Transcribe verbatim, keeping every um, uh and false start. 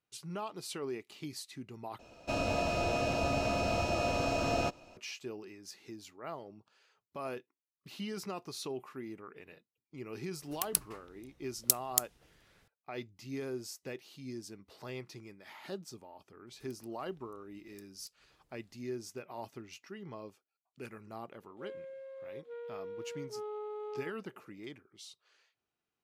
It's not necessarily a case to democracy, which still is his realm, but he is not the sole creator in it. You know, his library is not ideas that he is implanting in the heads of authors. His library is ideas that authors dream of that are not ever written, right? Um, which means they're the creators.